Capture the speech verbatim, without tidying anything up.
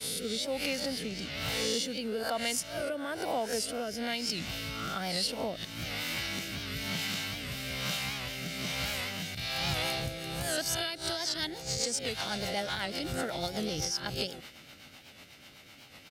to be showcased in three D. The shooting will commence from month of August twenty nineteen. I N S report. Subscribe to our channel. Just click on the bell icon for all the latest updates.